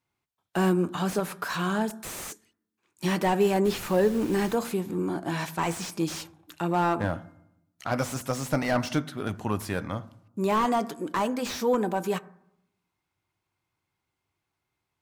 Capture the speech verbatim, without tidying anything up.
Ähm, House of Cards, ja, da wir ja nicht folgen, na doch, wir, äh, weiß ich nicht, aber... Ja. Ah, das ist, das ist dann eher am Stück äh, produziert, ne? Ja, na, eigentlich schon, aber wir